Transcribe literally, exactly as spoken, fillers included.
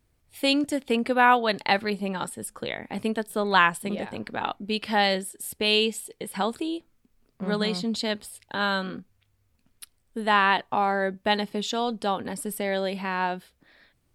thing to think about when everything else is clear. I think that's the last thing yeah. to think about, because space is healthy. Mm-hmm. Relationships um, that are beneficial don't necessarily have